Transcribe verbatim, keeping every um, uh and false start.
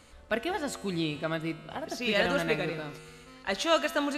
Per què vas escollir, que m'has dit? Ara t'explicaré una anècdota. Això, aquesta música